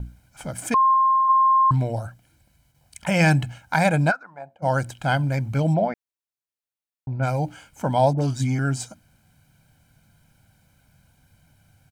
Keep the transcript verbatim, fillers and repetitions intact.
fifty or more. And I had another mentor at the time named Bill Moy. Know from all those years